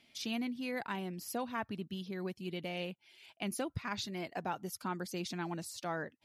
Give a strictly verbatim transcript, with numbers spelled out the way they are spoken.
Shannon here. I am so happy to be here with you today and so passionate about this conversation I want to start.